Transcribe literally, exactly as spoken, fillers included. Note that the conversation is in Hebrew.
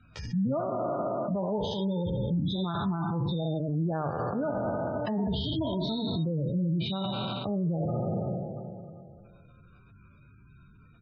לא בראש שלי שמעת מה החוץ של הרבייה, לא, אני פשוט מרגישה מחברת, אני מרגישה אורגל.